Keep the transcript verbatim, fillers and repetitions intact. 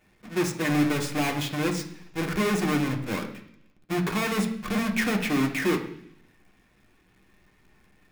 This ended their slavishness and praised the women for it. Elkanah's pretty treachery true.